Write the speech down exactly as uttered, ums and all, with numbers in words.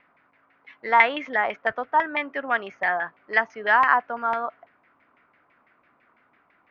La isla está totalmente urbanizada, la ciudad ha tomado